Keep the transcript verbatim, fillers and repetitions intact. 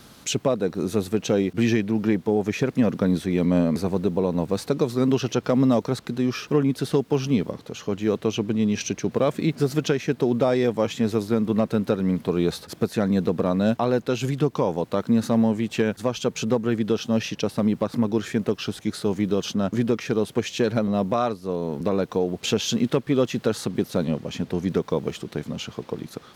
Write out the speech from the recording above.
przypadek. Zazwyczaj bliżej drugiej połowy sierpnia organizujemy zawody balonowe z tego względu, że czekamy na okres, kiedy już rolnicy są po żniwach. Też chodzi o to, żeby nie niszczyć upraw i zazwyczaj się to udaje właśnie ze względu na ten termin, który jest specjalnie dobrany, ale też widokowo, tak niesamowicie, zwłaszcza przy dobrej widoczności, czasami pasma gór świętokrzyskich są widoczne. Widok się rozpościera na bardzo daleką przestrzeń i to piloci też sobie cenią właśnie tą widokowość tutaj w naszych okolicach.